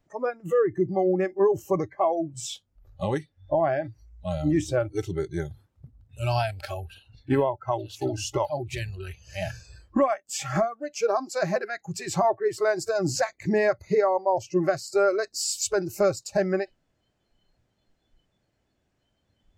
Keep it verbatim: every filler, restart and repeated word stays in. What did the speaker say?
Come on, very good morning. We're all full of colds. Are we? I am. I am. You sound a little bit, yeah. And I am cold. You are cold, full stop. Cold generally, yeah. Right, uh, Richard Hunter, Head of Equities, Hargreaves Lansdown, Zach Meir, P R Master Investor. Let's spend the first ten minutes